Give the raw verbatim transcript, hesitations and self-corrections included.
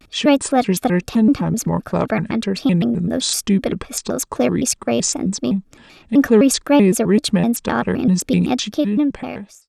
She writes letters that are ten times more clever and entertaining than those stupid epistles Clarice Gray sends me. And Clarice Gray is a rich man's daughter and is being educated in Paris.